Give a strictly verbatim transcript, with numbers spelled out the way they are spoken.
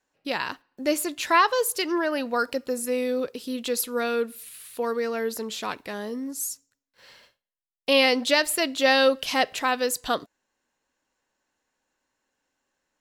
Yeah. They said Travis didn't really work at the zoo. He just rode four-wheelers and shotguns. And Jeff said Joe kept Travis pumped.